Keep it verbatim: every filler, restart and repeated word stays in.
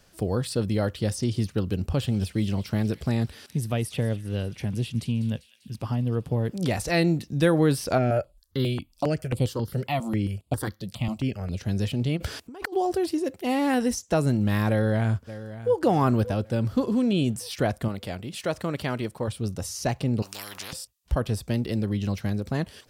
force of the R T S C. He's really been pushing this regional transit plan. He's vice chair of the transition team that is behind the report. Yes, and there was uh, a elected official from every affected county on the transition team. Michael Walters, he said, eh, this doesn't matter. Uh, uh, we'll go on without them. Who, who needs Strathcona County? Strathcona County, of course, was the second largest participant in the regional transit plan.